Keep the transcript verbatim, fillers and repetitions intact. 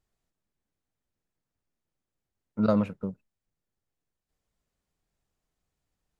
لا ما شفتوش.